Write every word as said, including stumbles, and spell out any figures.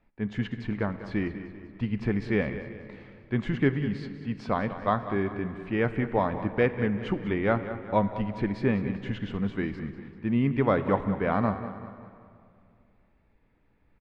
Den tyske tilgang til digitalisering. Den tyske avis Die Zeit bragte den fjerde februar en debat mellem to læger om digitalisering i det tyske sundhedsvæsen. Den ene, det var Jochen Werner,